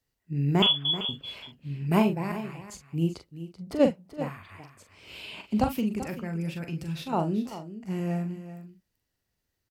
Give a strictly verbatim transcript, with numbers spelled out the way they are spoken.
Mijn, mijn, mijn waarheid, niet, niet de waarheid. En dan vind ik het ook wel weer zo interessant. Uh,